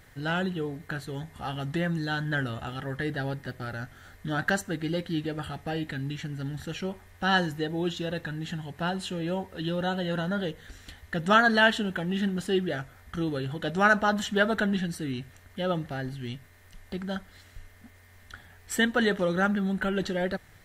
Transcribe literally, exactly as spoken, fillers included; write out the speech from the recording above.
لاړ یو کسو هغه دویم لاندې لاړو هغه روټۍ دعوت دپاره نو هغه کس په ګیله کېږي به خپایي کنډیشن زموږ څه شو پاس دی به وایي چې یاره کنډیشن خو پاس شو یو یو راغی یو رانغی که دواړه لاړ شي نو کنډیشن به څه وي بیا ټرو وي خو که دواړه پاس شي بیا به کنډیشن څه وي بیا به هم پاس وي ټیک ده سمپل یې پروګرام پې مونږ کړله چې رایټ